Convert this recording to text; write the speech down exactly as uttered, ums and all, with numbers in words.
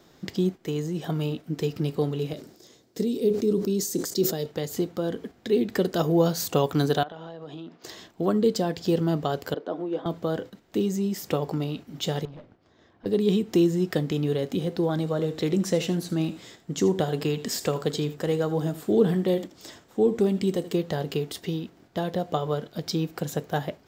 की तेज़ी हमें देखने को मिली है। Three eighty rupees sixty five पैसे पर ट्रेड करता हुआ स्टॉक नज़र आ रहा है। वहीं वनडे चार्ट की अगर मैं बात करता हूँ, यहाँ पर तेज़ी स्टॉक में जारी है। अगर यही तेज़ी कंटिन्यू रहती है तो आने वाले ट्रेडिंग सेशंस में जो टारगेट स्टॉक अचीव करेगा वो है फोर हंड्रेड, फोर ट्वेंटी तक के टारगेट्स भी टाटा पावर अचीव कर सकता है।